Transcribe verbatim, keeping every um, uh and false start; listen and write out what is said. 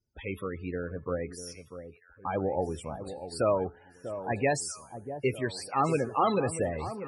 pay for a heater if it breaks, I will always rent. So, I guess if you're, I'm gonna, I'm gonna say.